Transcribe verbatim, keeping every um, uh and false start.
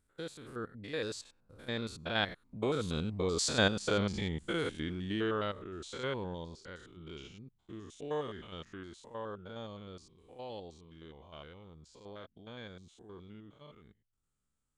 Christopher Guest, hands back Bozeman was sent seventeen fifty, the year after Ceylon's expedition, to explore the country as far down as the falls of the Ohio and select lands for a new company.